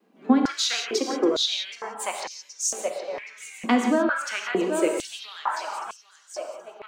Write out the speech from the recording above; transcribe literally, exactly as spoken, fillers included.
point shape typical sector, sector, as well as taking insects.